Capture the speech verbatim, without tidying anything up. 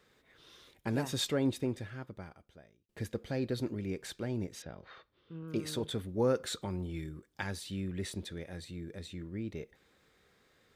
And that's yeah. a strange thing to have about a play, because the play doesn't really explain itself. Mm. It sort of works on you as you listen to it, as you as you read it.